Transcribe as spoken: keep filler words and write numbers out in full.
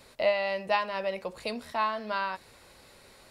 En daarna ben ik op gym gegaan. Maar